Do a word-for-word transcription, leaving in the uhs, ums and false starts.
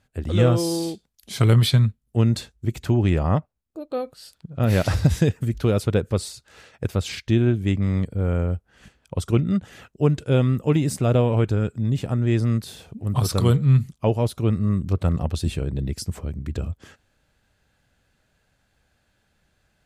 Elias. Hallo. Schalömchen. Und Viktoria. Kuckucks. Ah ja, Viktoria ist heute etwas, etwas still wegen, äh, aus Gründen. Und ähm, Olli ist leider heute nicht anwesend. Und aus dann, Gründen. Auch aus Gründen, wird dann aber sicher in den nächsten Folgen wieder